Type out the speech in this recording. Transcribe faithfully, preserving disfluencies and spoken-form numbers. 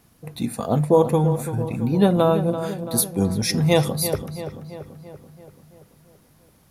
Die Verantwortung für die Niederlage des böhmischen Heeres.